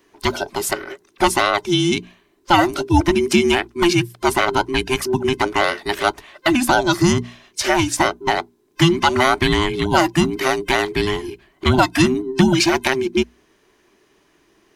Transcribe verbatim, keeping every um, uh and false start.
เจ้าของภาษาภาษาที่สองก็พูดกันจริงๆนะไม่ใช่ภาษาแบบในเท็กซ์บุ๊กในตำรานะครับอันที่สองก็คือใช้ศัพท์แบบกึ่งตำราไปเลยหรือว่ากึ่งทางการไปเลยหรือว่ากึ่งดูวิชาการนิดๆ